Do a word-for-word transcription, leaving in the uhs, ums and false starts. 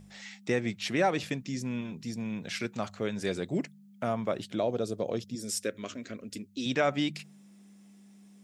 Der wiegt schwer, aber ich finde diesen, diesen Schritt nach Köln sehr, sehr gut, ähm, weil ich glaube, dass er bei euch diesen Step machen kann und den Eder-Weg